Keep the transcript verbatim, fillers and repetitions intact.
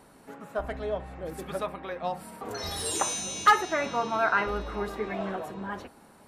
Specifically off. No, Specifically off. As a fairy godmother, I will of course be bringing lots of magic.